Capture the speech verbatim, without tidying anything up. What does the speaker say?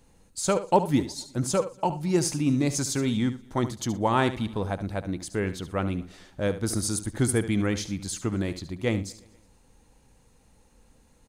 so obvious and so obviously necessary. You pointed to why people hadn't had an experience of running uh, businesses because they've been racially discriminated against.